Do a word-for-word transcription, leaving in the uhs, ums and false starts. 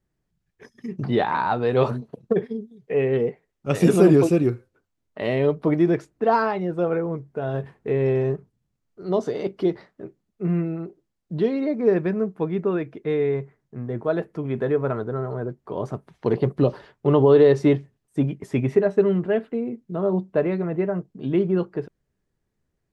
Ya, pero eh, Así, es un, serio, po- serio. eh, un poquitito extraña esa pregunta. Eh, no sé, es que mm, yo diría que depende un poquito de, que- eh, de cuál es tu criterio para meter o no meter cosas. Por ejemplo, uno podría decir, si, qui- si quisiera hacer un refri, no me gustaría que metieran líquidos que